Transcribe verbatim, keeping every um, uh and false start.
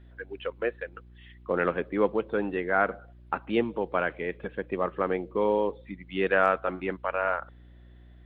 hace muchos meses, ¿no? Con el objetivo puesto en llegar a tiempo para que este Festival Flamenco sirviera también para